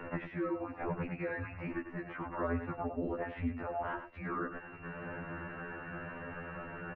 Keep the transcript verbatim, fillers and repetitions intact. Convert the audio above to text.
The show was helping Gary Davidson's reprise of a role as she done last year.